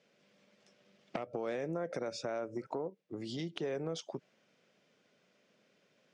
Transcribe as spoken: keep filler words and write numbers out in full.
Από ένα κρασάδικο βγήκε ένας κουτός